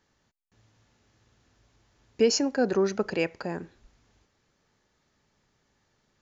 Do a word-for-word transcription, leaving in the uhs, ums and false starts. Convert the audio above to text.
песенка дружба крепкая